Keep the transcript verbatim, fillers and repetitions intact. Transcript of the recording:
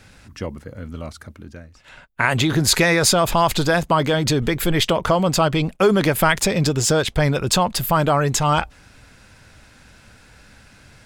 job of it over the last couple of days. And you can scare yourself half to death by going to big finish dot com and typing Omega Factor into the search pane at the top to find our entire